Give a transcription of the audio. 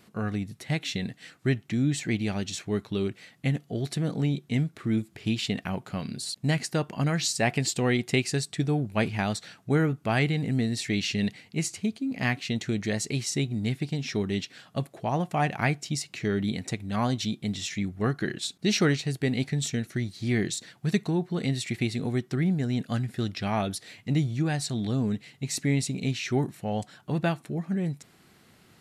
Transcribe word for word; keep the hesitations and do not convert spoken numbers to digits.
early detection, reduce radiologist workload, and ultimately improve patient outcomes. Next up on our second story takes us to the White House, where the Biden administration is taking action to address a significant shortage of qualified I T security and technology industry workers. This shortage has been a concern for years, with the global industry facing over three million unfilled jobs and the U S alone experiencing a shortfall of about four hundred